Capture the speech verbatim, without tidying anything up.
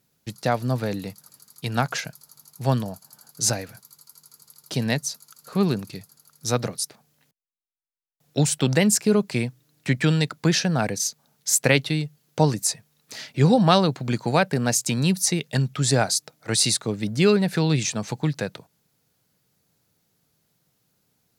життя в новеллі, інакше воно зайве. Кінець хвилинки задротства. У студентські роки Тютюнник пише нарис з третьої полиці. Його мали опублікувати на стінівці «Ентузіаст» російського відділення філологічного факультету.